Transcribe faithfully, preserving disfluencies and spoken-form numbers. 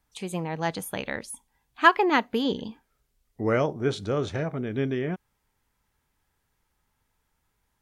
choosing their legislators. How can that be? Well, this does happen in Indiana.